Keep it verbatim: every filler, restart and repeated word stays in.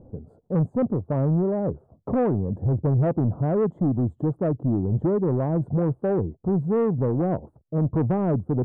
and simplifying your life. Corient has been helping high achievers just like you enjoy their lives more fully, preserve their wealth, and provide for the